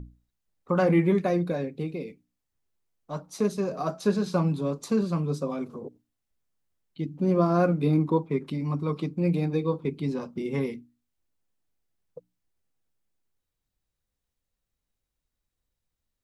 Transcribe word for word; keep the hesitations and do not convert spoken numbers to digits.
थोड़ा riddle type का है, ठीक है। अच्छे से अच्छे से समझो, अच्छे से समझो सवाल को। कितनी बार गेंद को फेंकी, मतलब कितनी गेंदे को फेंकी जाती है?